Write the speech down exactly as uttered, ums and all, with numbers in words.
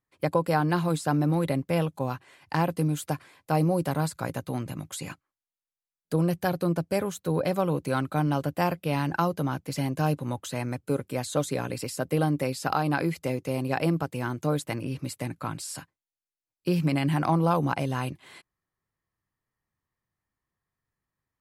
ja kokea nahoissamme muiden pelkoa, ärtymystä tai muita raskaita tuntemuksia. Tunnetartunta perustuu evoluution kannalta tärkeään automaattiseen taipumukseemme pyrkiä sosiaalisissa tilanteissa aina yhteyteen ja empatiaan toisten ihmisten kanssa. Ihminenhän on laumaeläin,